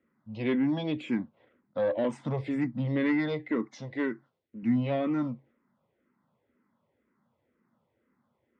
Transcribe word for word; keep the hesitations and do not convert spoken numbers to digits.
Girebilmen için e, astrofizik bilmene gerek yok. Çünkü dünyanın